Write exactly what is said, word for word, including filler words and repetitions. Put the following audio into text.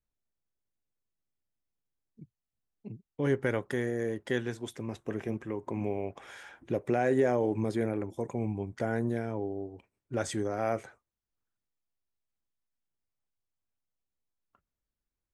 Oye, pero ¿qué, qué les gusta más, por ejemplo, como la playa o más bien a lo mejor como montaña o la ciudad?